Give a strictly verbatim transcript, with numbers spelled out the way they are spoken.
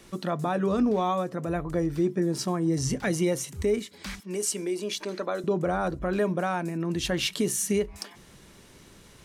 O trabalho anual é trabalhar com H I V e prevenção às I S Ts. Nesse mês a gente tem um trabalho dobrado para lembrar, né, não deixar esquecer